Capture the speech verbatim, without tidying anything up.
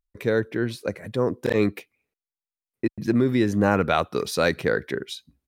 characters. Like, I don't think it, the movie is not about those side characters.